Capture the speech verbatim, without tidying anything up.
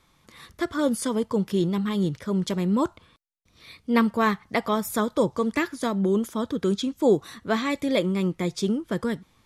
thấp hơn so với cùng kỳ năm hai nghìn không trăm hai mươi mốt. Năm qua, đã có sáu tổ công tác do bốn Phó Thủ tướng Chính phủ và hai tư lệnh ngành tài chính và kế hoạch